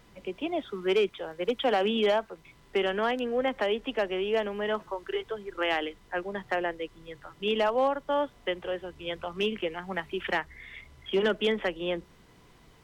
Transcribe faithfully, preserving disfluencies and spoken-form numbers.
que tiene sus derechos, el derecho a la vida, pero no hay ninguna estadística que diga números concretos y reales. Algunas te hablan de quinientos mil abortos, dentro de esos quinientos mil, que no es una cifra, si uno piensa quinientos